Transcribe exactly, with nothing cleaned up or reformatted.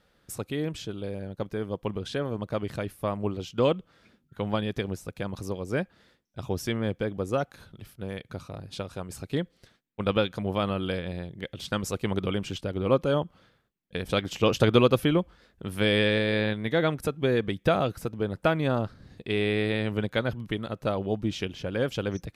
משחקים של מכבי תל אביב והפועל באר שבע ומכבי חיפה מול אשדוד, וכמובן יתר משחקי המחזור הזה. אנחנו עושים פרק בזק לפני ככה ישר אחרי המשחקים. אנחנו נדבר כמובן על, על שני המשחקים הגדולים של שתי הגדולות היום, אפשר להגיד שתי הגדולות אפילו, וניגע גם קצת בביתר, קצת בנתניה, ונקנח בפינת הוובי של שלב, שלב